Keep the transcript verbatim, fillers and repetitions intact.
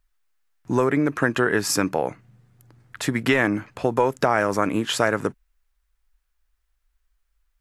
Loading the printer is simple. To begin, pull both dials on each side of the